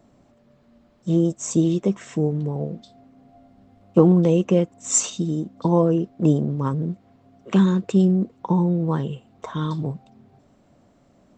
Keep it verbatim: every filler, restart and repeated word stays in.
兒子的父母，用你嘅慈愛憐憫加添安慰他們。